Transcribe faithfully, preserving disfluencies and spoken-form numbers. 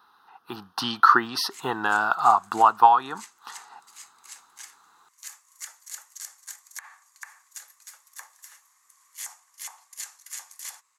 a decrease in uh, uh, blood volume.